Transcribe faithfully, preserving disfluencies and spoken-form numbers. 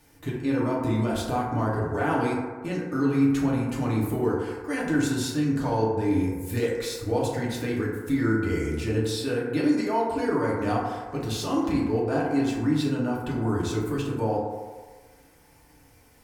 could interrupt the U S stock market rally in early twenty twenty-four. Grant, there's this thing called the V I X, Wall Street's favorite fear gauge, and it's uh, giving the all clear right now, but to some people, that is reason enough to worry. So first of all,